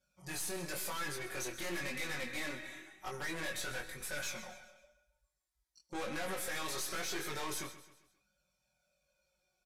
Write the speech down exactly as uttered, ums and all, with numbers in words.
This sin defines me because again and again and again, I'm bringing it to the confessional. Well, it never fails, especially for those who